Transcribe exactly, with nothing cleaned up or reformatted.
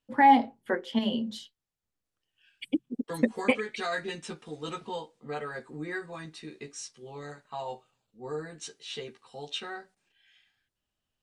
blueprint for change. From corporate jargon to political rhetoric, we're going to explore how words shape culture